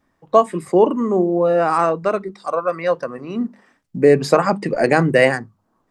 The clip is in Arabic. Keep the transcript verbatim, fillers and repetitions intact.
حطها في الفرن وعلى درجة حرارة مية وتمانين. ب- بصراحة بتبقى جامدة يعني.